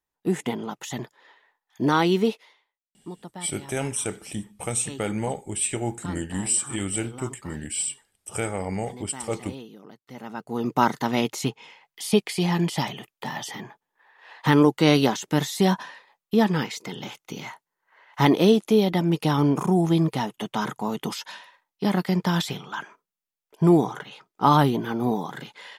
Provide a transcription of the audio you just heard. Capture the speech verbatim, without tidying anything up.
Yhden lapsen. Naivi, mutta Ce terme s'applique principalement aux cirrocumulus et aux altocumulus, très rarement aux strato. Ei ole terävä kuin partaveitsi, siksi hän säilyttää sen. Hän lukee Jaspersia ja naistenlehtiä. Hän ei tiedä, mikä on ruuvin käyttötarkoitus, ja rakentaa sillan. Nuori, aina nuori,